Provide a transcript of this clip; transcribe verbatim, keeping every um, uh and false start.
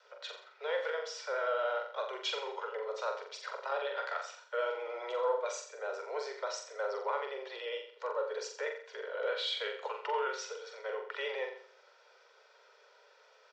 Noi vrem să aducem lucruri învățate pe stihatare acasă. În Europa se stimează muzica, se stimează oamenii între ei, vorba de respect și cultură, să sunt mereu pline.